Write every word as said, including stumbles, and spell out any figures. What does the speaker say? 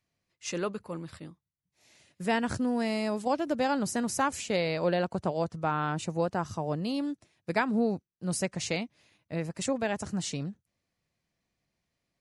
שלא בכל מחיר. ואנחנו uh, עוברות לדבר על נושא נוסף שעולה לכותרות בשבועות האחרונים, וגם הוא נושא קשה, uh, וקשור ברצח נשים.